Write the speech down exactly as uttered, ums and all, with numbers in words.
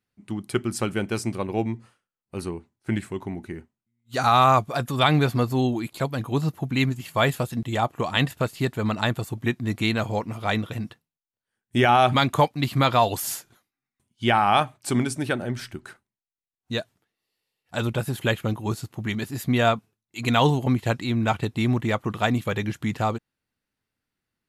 du tippelst halt währenddessen dran rum. Also, finde ich vollkommen okay. Ja, also sagen wir es mal so, ich glaube, mein großes Problem ist, ich weiß, was in Diablo eins passiert, wenn man einfach so blind in die Gegnerhorden reinrennt. Ja. Man kommt nicht mehr raus. Ja, zumindest nicht an einem Stück. Ja. Also das ist vielleicht mein größtes Problem. Es ist mir genauso, warum ich halt eben nach der Demo Diablo drei nicht weitergespielt habe.